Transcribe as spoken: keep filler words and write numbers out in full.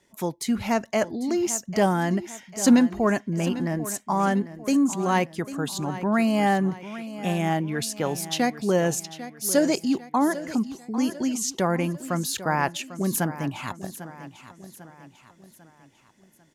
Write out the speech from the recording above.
to have at least done some important maintenance on things like your personal brand and your skills checklist so that you aren't completely starting from scratch when something happens.